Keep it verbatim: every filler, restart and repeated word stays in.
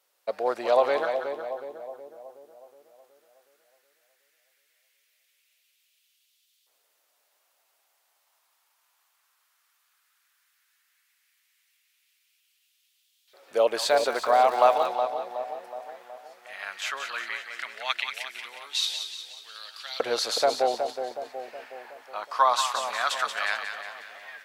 Aboard the elevator? They'll descend to the ground level. And shortly come walking through the doors where a crowd has assembled across from the Astrovan.